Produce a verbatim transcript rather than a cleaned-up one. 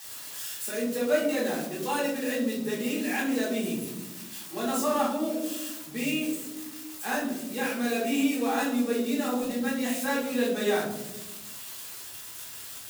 فإن تبين لطالب العلم الدليل عمل به ونصره بأن يعمل به وأن يبينه لمن يحتاج إلى البيان.